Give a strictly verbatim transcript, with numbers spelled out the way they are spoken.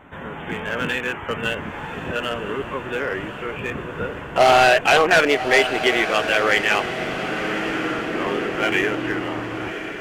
Being emanated from that antenna on the roof over there? Are you associated with that? Uh, I don't have any information to give you about that right now. No, that is here now.